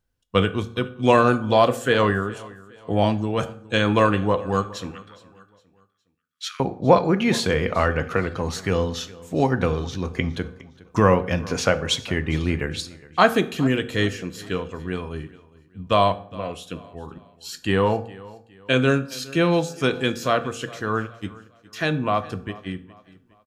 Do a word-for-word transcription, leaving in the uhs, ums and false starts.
but it was it learned a lot of failures along the way and learning what works and what doesn't work. So, what would you say are the critical skills for those looking to grow into cybersecurity leaders? I think communication skills are really the most important skill. And they're skills that in cybersecurity tend not to be